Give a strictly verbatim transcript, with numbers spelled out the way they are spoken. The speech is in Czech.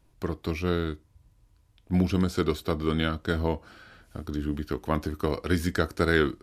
protože můžeme se dostat do nějakého, když bych to kvantifikoval, rizika, které je